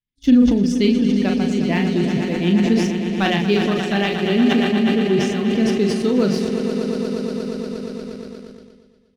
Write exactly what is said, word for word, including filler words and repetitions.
No conceito de capacidades diferentes para reforçar a grande contribuição que as pessoas